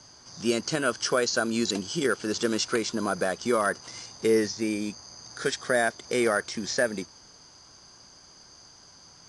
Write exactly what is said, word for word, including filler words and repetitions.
The antenna of choice I'm using here for this demonstration in my backyard is the Cushcraft A R two seventy.